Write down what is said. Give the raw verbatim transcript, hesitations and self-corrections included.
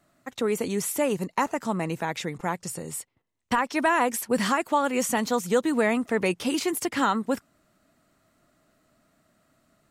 Factories that use safe and ethical manufacturing practices. Pack your bags with high-quality essentials you'll be wearing for vacations to come with